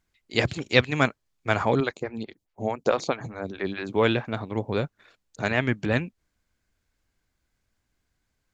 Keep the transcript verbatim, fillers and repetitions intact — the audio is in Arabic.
يا ابني يا ابني، ما انا ما أنا هقول لك يا ابني. هو انت اصلا احنا ال- الاسبوع اللي احنا هنروحه ده هنعمل بلان.